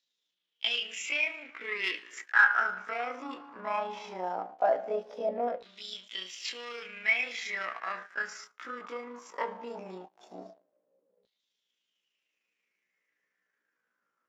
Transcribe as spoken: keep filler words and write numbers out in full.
Exam grades are a valid measure, but they cannot be the sole measure of a student's ability.